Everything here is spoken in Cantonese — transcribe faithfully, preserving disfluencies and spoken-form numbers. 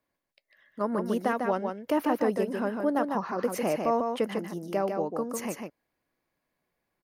我們以答允加快對影響官立學校的斜坡進行研究和工程。